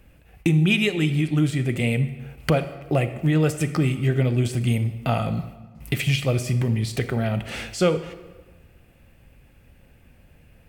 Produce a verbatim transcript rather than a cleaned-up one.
immediately you lose you the game, but like realistically, you're going to lose the game um, if you just let a Seedborn Muse stick around. So